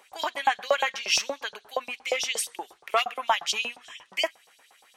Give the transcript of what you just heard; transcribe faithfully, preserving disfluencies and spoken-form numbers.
coordenadora adjunta do Comitê Gestor, Pro Brumadinho,